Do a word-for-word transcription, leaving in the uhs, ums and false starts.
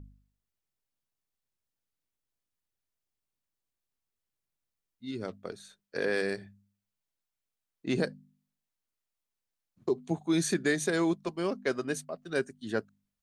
Ih, rapaz. É. E re- por coincidência, eu tomei uma queda nesse patinete aqui já.